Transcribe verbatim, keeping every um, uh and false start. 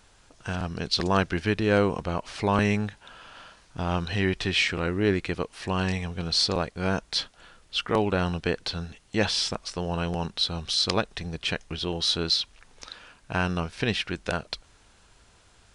Um, it's a library video about flying. Um, here it is, should I really give up flying? I'm going to select that, scroll down a bit, and yes, that's the one I want. So I'm selecting the check resources, and I'm finished with that.